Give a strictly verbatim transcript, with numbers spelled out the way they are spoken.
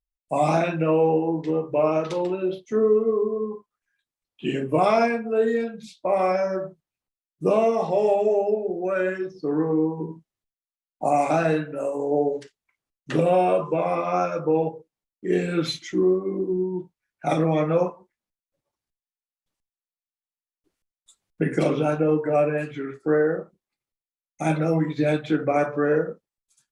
I know the Bible is true, divinely inspired the whole way through. I know the Bible is true. How do I know? Because I know God answers prayer. I know he's answered my prayer.